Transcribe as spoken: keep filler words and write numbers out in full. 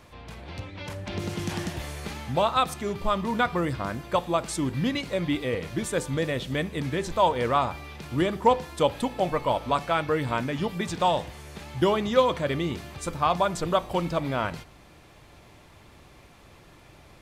มาอัพสกิลความรู้นักบริหารกับหลักสูตร Mini เอ็ม บี เอ Business Management in Digital Era เรียนครบจบทุกองค์ประกอบหลักการบริหารในยุคดิจิทัลโดย Neo Academy สถาบันสำหรับคนทำงาน